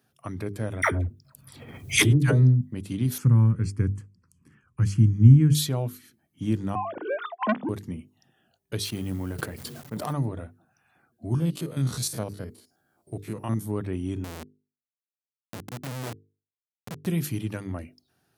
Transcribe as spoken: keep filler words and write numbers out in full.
aan dit herinner. Die ding met hierdie vraag is dit, as jy nie jouself hierna word nie, is jy in die moeilikheid. Met ander woorde, hoe lyk jou ingesteldheid op jou antwoorde hierna? Tref hierdie ding my?